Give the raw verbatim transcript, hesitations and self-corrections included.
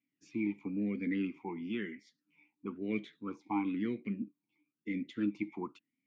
sealed for more than eighty-four years, the vault was finally opened in twenty fourteen.